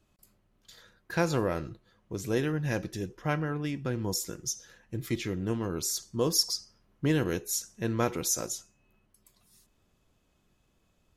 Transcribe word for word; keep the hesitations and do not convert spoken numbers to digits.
Kazaran was later inhabited primarily by Muslims and featured numerous mosques, minarets and madrasas.